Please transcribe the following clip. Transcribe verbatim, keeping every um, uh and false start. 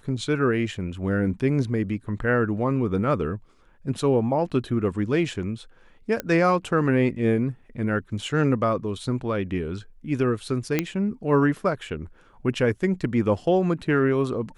considerations wherein things may be compared one with another, and so a multitude of relations, yet they all terminate in and are concerned about those simple ideas, either of sensation or reflection, which I think to be the whole materials of